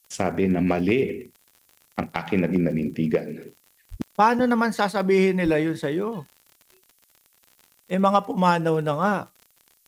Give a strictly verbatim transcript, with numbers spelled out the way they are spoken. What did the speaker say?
sabi na mali ang akin naging nanindigan. Paano naman sasabihin nila yun sa'yo? Eh mga pumanaw na nga.